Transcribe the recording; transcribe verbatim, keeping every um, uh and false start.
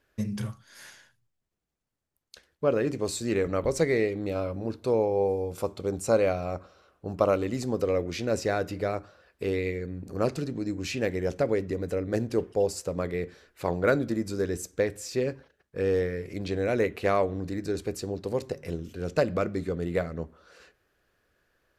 dentro. Guarda, io ti posso dire una cosa che mi ha molto fatto pensare a un parallelismo tra la cucina asiatica e mm, un altro tipo di cucina che in realtà poi è diametralmente opposta, ma che fa un grande utilizzo delle spezie, eh, in generale che ha un utilizzo delle spezie molto forte, è in realtà il barbecue americano.